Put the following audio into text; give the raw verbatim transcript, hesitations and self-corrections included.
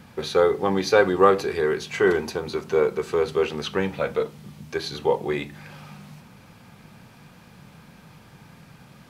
So when we say we wrote it here, it's true in terms of the, the first version of the screenplay, but this is what we